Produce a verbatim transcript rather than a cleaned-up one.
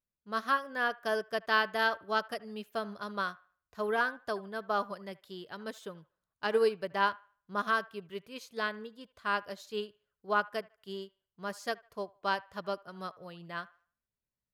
ꯃꯍꯥꯛꯅ ꯀꯜꯀꯠꯇꯥꯗ ꯋꯥꯀꯠ ꯃꯤꯐꯝ ꯑꯃ ꯊꯧꯔꯥꯡ ꯇꯧꯅꯕ ꯍꯣꯠꯅꯈꯤ ꯑꯃꯁꯨꯡ ꯑꯔꯣꯏꯕꯗ ꯃꯍꯥꯛꯀꯤ ꯕ꯭ꯔꯤꯇꯤꯁ ꯂꯥꯟꯃꯤꯒꯤ ꯊꯥꯛ ꯑꯁꯤ ꯋꯥꯀꯠꯀꯤ ꯃꯁꯛ ꯊꯣꯛꯄ ꯊꯕꯛ ꯑꯃ ꯑꯣꯏꯅ